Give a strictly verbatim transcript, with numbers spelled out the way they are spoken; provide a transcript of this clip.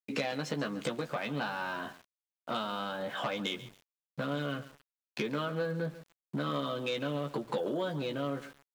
ca nó sẽ nằm trong cái khoảng là uh, hoài niệm. Nó kiểu nó nó nó, nó nghe nó cũ cũ á, nghe nó